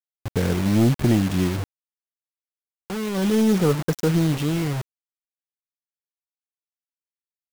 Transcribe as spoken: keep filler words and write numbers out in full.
Cara, muito lindinho. Oh, olha aí, ela fica sorrindinha.